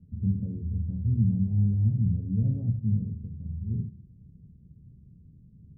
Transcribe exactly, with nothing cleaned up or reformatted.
अत्यंत आवश्यक आहे. मनाला मर्यादा असणे आवश्यक आहे.